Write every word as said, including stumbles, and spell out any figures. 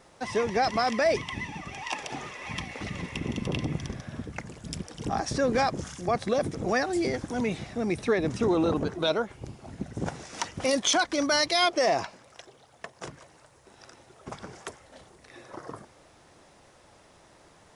I still got my bait. I still got what's left. Well, yeah, let me let me thread him through a little bit better and chuck him back out there.